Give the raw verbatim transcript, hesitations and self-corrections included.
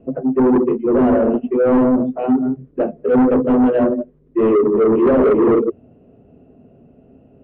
Antes de que la nación sana las tres cámaras de seguridad de Dios.